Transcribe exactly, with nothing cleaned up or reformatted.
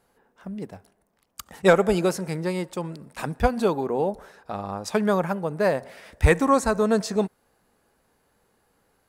합니다. 여러분, 이것은 굉장히 좀 단편적으로 어, 설명을 한 건데, 베드로 사도는 지금